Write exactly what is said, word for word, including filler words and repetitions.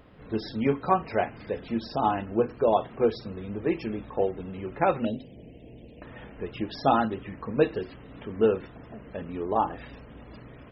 this new contract that you sign with God personally, individually, called the new covenant, that you've signed, that you're committed to live a new life.